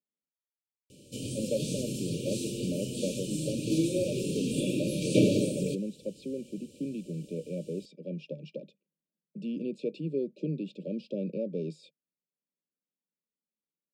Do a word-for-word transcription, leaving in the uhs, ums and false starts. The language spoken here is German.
Demonstration für die Kündigung der Airbase Ramstein statt. Die Initiative Kündigt Ramstein Airbase